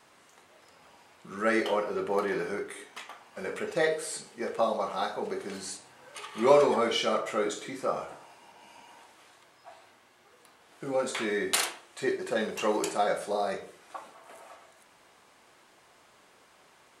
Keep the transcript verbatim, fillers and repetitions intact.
right onto the body of the hook, and it protects your palmar hackle because we all know how sharp trout's teeth are. Who wants to take the time and trouble to tie a fly?